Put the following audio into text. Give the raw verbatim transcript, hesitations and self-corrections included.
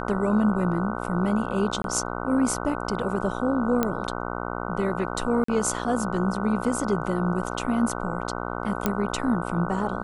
The Roman women, for many ages, were respected over the whole world. Their victorious husbands revisited them with transport at their return from battle.